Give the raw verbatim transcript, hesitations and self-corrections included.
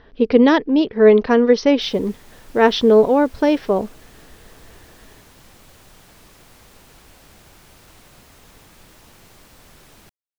He could not meet her in conversation, rational or playful.